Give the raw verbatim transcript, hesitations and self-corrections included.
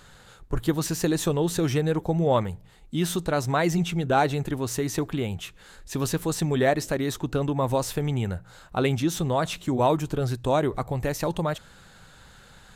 Porque você selecionou o seu gênero como homem. Isso traz mais intimidade entre você e seu cliente. Se você fosse mulher, estaria escutando uma voz feminina. Além disso, note que o áudio transitório acontece automaticamente.